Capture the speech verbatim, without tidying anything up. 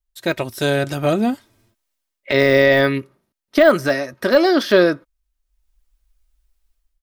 אשכרה, אתה רוצה לדבר על זה? כן, זה טריילר ש...